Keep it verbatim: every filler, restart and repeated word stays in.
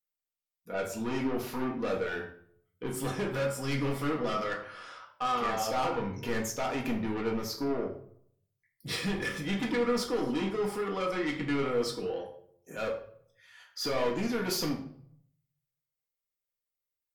That's legal fruit leather. It's that's legal fruit leather. Uh, Can't stop him. Can't stop. You can do it in a school. You can do it in a school. Legal fruit leather. You can do it in a school. Yep. So these are just some